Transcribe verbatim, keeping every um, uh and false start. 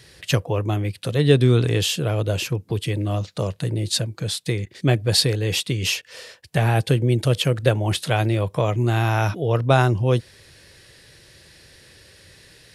Csak Orbán Viktor egyedül, és ráadásul Putyinnal tart egy négy szemközti megbeszélést is. Tehát, hogy mintha csak demonstrálni akarná Orbán, hogy